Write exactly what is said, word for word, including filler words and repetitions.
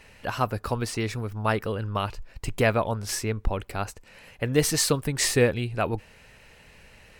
to have a conversation with Michael and Matt together on the same podcast. And this is something certainly that we're